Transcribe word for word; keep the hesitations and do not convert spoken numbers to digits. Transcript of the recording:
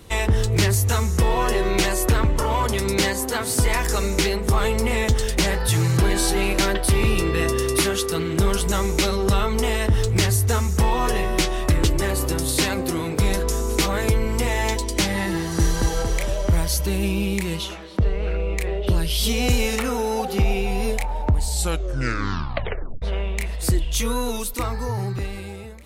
Вместо боли, вместо брони, вместо всех обид в войне. Эти мысли о тебе, все, что нужно было мне. Вместо боли и вместо всех других в войне. Простые вещи, плохие люди, мы сотни, все чувства губим.